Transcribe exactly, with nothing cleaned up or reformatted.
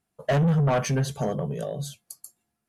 N-homogeneous polynomials.